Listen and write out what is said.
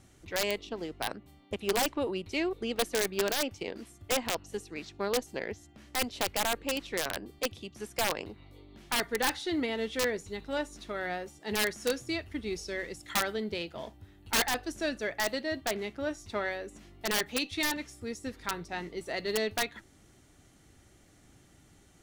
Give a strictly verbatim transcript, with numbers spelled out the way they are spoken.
Drea Chalupa. If you like what we do, leave us a review on iTunes. It helps us reach more listeners. And check out our Patreon. It keeps us going. Our production manager is Nicholas Torres, and our associate producer is Carlin Daigle. Our episodes are edited by Nicholas Torres, and our Patreon exclusive content is edited by Carlin.